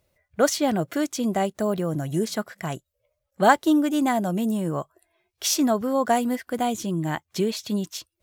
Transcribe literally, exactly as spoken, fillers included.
ロシアのプーチン大統領の夕食会、ワーキングディナーのメニューを岸信夫外務副大臣がじゅうしちにち、